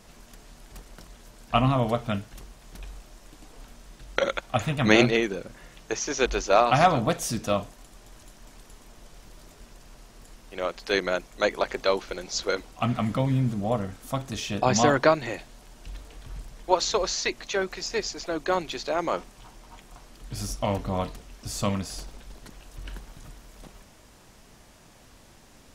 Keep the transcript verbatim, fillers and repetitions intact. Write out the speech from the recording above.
I don't have a weapon. I think I'm Me neither. This is a disaster. I have a wetsuit though. You know what to do, man. Make like a dolphin and swim. I'm I'm going in the water. Fuck this shit. Oh, is there a gun here? What sort of sick joke is this? There's no gun, just ammo. This is... oh god. The Sonus.